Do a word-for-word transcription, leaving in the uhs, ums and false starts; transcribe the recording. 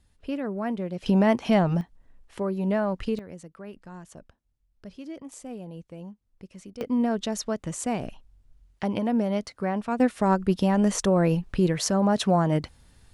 Peter wondered if he meant him, for you know Peter is a great gossip. But he didn't say anything, because he didn't know just what to say. And in a minute, Grandfather Frog began the story Peter so much wanted.